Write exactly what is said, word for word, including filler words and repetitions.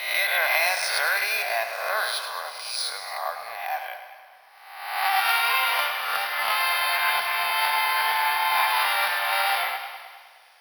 Get her hands dirty and thirst for a piece of garden heaven.